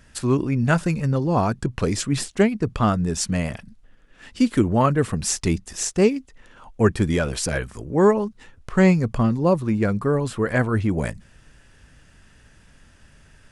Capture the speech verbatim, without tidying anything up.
absolutely nothing in the law to place restraint upon this man. He could wander from state to state or to the other side of the world, preying upon lovely young girls wherever he went.